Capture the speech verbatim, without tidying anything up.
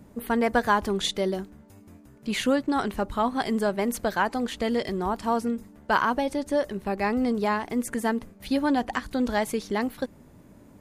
von der Beratungsstelle. Die Schuldner- und Verbraucherinsolvenzberatungsstelle in Nordhausen bearbeitete im vergangenen Jahr insgesamt vierhundertachtunddreißig langfristige